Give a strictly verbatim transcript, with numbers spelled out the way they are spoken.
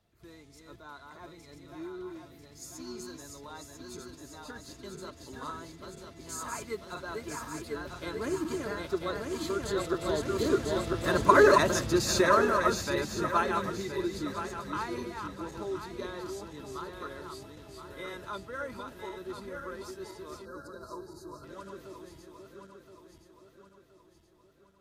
things about having a new season in the life of the church. The church ends up blind, excited about this weekend, and ready to get back to what churches are called to do. And a part of that's just sharing our faith, inviting people to Jesus. I will hold you guys in my prayers, and I'm very hopeful that as you embrace this, it's going to open some wonderful things.